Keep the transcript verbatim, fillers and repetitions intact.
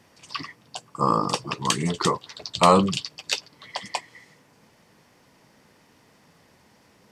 Uh, Maria Co. Um,